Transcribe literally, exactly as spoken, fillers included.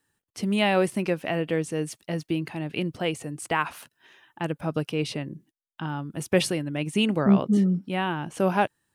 To me, I always think of editors as as being kind of in place and staff at a publication, um, especially in the magazine world. Mm-hmm. Yeah. So how